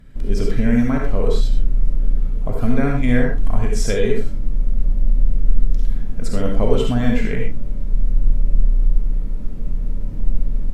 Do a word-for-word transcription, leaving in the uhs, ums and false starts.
is appearing in my post. I'll come down here, I'll hit save. It's going to publish my entry.